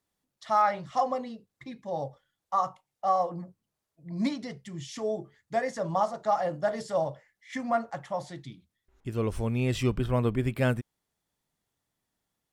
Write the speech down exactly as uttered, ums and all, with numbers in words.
time, how many people are uh, needed to show that is a massacre and that is a human atrocity. Οι δολοφονίες οι οποίες πραγματοποιήθηκαν